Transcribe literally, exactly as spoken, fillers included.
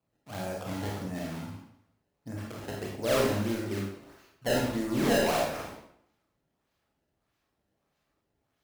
uh, conditioning in a specific way, and usually then you realize